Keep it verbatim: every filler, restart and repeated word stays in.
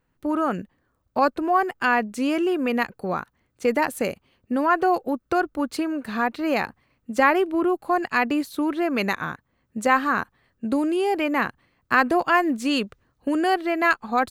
ᱯᱩᱨᱚᱱ ᱚᱛᱢᱚᱱ ᱟᱨ ᱡᱤᱭᱟᱹᱞᱤ ᱢᱮᱱᱟᱜ ᱠᱚᱣᱟ ᱪᱮᱫᱟᱜ ᱥᱮ ᱱᱚᱶᱟ ᱫᱚ ᱩᱛᱛᱚᱨ ᱯᱩᱪᱷᱤᱢ ᱜᱷᱟᱴ ᱨᱮᱭᱟᱜ ᱡᱟᱹᱲᱤᱵᱩᱨᱩ ᱠᱷᱚᱱ ᱟᱹᱰᱤ ᱥᱩᱨ ᱨᱮ ᱢᱮᱱᱟᱜᱼᱟ, ᱡᱟᱦᱟᱸ ᱫᱩᱱᱤᱭᱟᱹ ᱨᱮᱱᱟᱜ ᱟᱫᱚᱜᱼᱟᱱ ᱡᱤᱵ ᱦᱩᱱᱟᱹᱨ ᱨᱮᱱᱟᱜ ᱦᱚᱴᱥᱯᱚᱴ ᱾